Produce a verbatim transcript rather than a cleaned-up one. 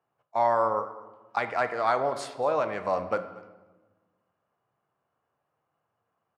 are, I, I, I won't spoil any of them, but